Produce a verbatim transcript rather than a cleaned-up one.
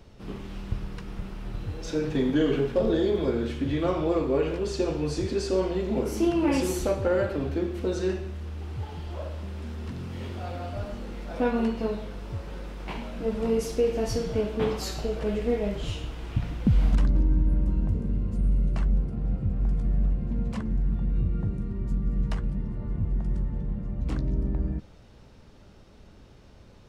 Você entendeu? Eu já falei, mano. Eu te pedi namoro, eu gosto de você, eu não consigo ser seu amigo, mano. Sim, mas... Eu consigo ficar perto, não tenho o que fazer. Tá bom, então. Eu vou respeitar seu tempo, me desculpa, de verdade.